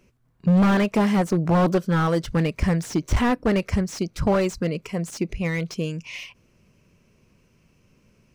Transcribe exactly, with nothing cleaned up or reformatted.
Monica has a world of knowledge when it comes to tech, when it comes to toys, when it comes to parenting.